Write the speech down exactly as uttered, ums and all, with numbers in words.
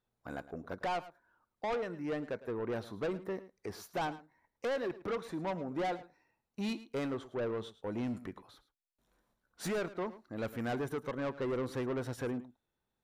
en la CONCACAF, hoy en día en categoría sub veinte, están en el próximo Mundial y en los Juegos Olímpicos. Cierto, en la final de este torneo cayeron seis goles a cero